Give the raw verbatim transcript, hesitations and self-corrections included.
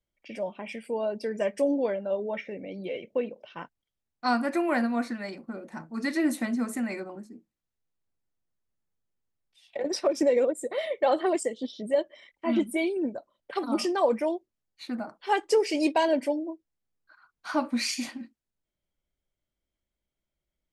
这种，还是说就是在中国人的卧室里面也会有它？啊，在中国人的卧室里面也会有它。我觉得这是全球性的一个东西。全球性的一个东西，然后它会显示时间，它是坚硬的，它不是闹钟。嗯，是的。它就是一般的钟吗？它不是。